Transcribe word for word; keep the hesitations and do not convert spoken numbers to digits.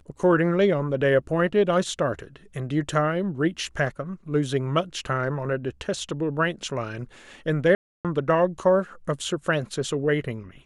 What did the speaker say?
Accordingly, on the day appointed, I started. In due time, reached Peckham, losing much time on a detestable branch line, and there found the dog-cart of Sir Francis awaiting me.